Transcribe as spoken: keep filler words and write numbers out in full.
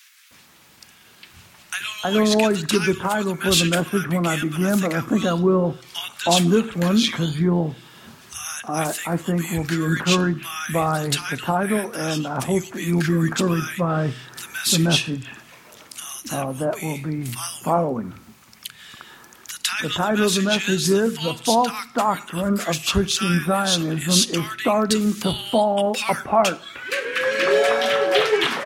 I don't always give the title for the message when I begin, but I think I will on this one because you'll, I, I think, will be encouraged by the title, and I hope that you will be encouraged by the message uh, that will be following. The title of the message is The False Doctrine of Christian Zionism is Starting to Fall Apart.